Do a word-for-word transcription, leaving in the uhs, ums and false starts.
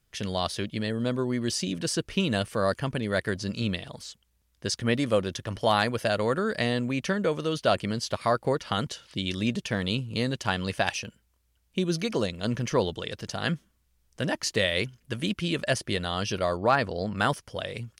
lawsuit, you may remember we received a subpoena for our company records and emails. This committee voted to comply with that order, and we turned over those documents to Harcourt Hunt, the lead attorney, in a timely fashion. He was giggling uncontrollably at the time. The next day, the V P of espionage at our rival, Mouthplay,